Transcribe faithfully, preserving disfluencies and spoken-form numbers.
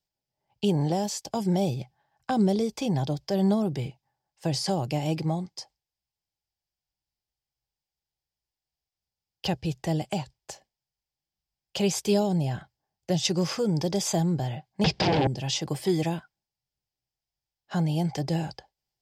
Inläst av mig, Amelie Tinnadotter Norby, för Saga Egmont. Kapitel ett. Christiania, den tjugosjunde december nittonhundratjugofyra. Han är inte död.